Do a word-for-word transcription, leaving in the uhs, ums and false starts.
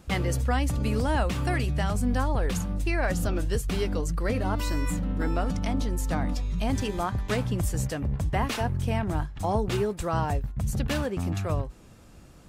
and is priced below thirty thousand dollars. Here are some of this vehicle's great options: remote engine start, anti-lock braking system, backup camera, all-wheel drive, stability control,